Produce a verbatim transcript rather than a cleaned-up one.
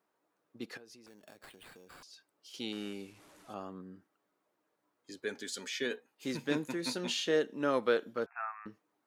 because he's an exorcist, he um he's been through some shit. He's been through some shit. No, but but um,